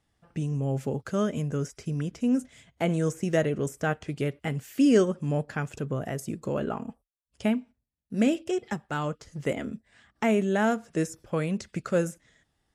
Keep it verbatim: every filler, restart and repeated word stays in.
being more vocal in those team meetings, and you'll see that it will start to get and feel more comfortable as you go along. Okay? Make it about them. I love this point because